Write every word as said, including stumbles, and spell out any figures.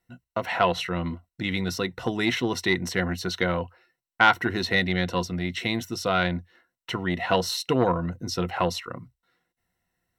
of Hellstrom leaving this like palatial estate in San Francisco after his handyman tells him that he changed the sign to read Hellstorm instead of Hellstrom.